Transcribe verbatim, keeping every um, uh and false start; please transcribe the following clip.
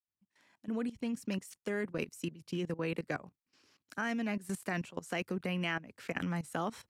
And what he thinks makes third wave C B T the way to go. I'm an existential psychodynamic fan myself,